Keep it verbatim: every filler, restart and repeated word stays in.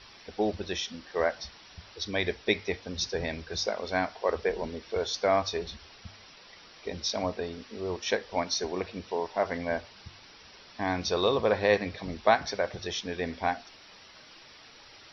the ball position correct has made a big difference to him, because that was out quite a bit when we first started. Again, some of the real checkpoints that we're looking for, having the hands a little bit ahead and coming back to that position at impact.